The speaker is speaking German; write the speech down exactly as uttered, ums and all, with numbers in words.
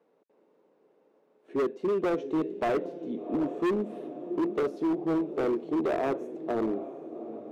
Für Tilda steht bald die U fünf Untersuchung beim Kinderarzt an.